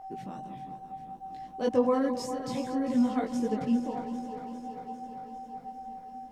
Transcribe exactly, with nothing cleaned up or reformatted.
Father, let the words take root in the hearts of the people.